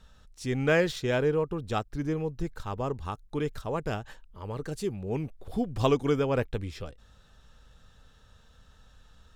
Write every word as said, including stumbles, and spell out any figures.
চেন্নাইয়ের শেয়ারের অটোর যাত্রীদের মধ্যে খাবার ভাগ করে খাওয়াটা আমার কাছে মন খুব ভালো করে দেওয়ার একটা বিষয়।